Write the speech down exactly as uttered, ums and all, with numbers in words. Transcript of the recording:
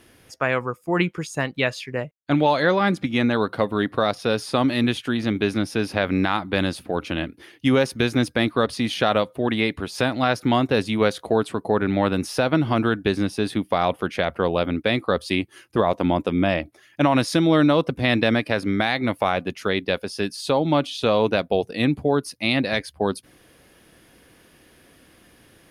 by over forty percent yesterday. And while airlines begin their recovery process, some industries and businesses have not been as fortunate. U S business bankruptcies shot up forty-eight percent last month as U S courts recorded more than seven hundred businesses who filed for Chapter eleven bankruptcy throughout the month of May. And on a similar note, the pandemic has magnified the trade deficit so much so that both imports and exports